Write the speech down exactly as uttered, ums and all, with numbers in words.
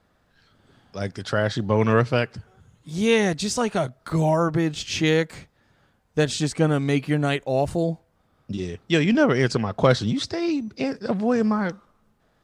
Like the trashy boner effect? Yeah, just like a garbage chick that's just going to make your night awful. Yeah. Yo, you never answer my question. You stay avoiding my